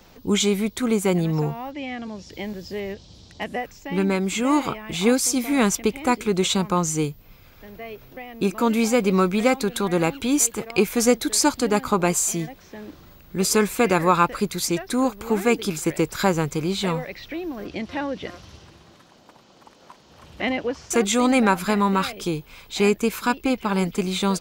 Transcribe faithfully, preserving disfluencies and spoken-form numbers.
où j'ai vu tous les animaux. Le même jour, j'ai aussi vu un spectacle de chimpanzés. Ils conduisaient des mobylettes autour de la piste et faisaient toutes sortes d'acrobaties. Le seul fait d'avoir appris tous ces tours prouvait qu'ils étaient très intelligents. Cette journée m'a vraiment marquée. J'ai été frappée par l'intelligence